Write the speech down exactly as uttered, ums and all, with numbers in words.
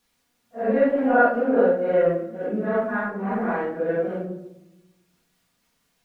A good thing about Zulu is you don't have to memorize, but I think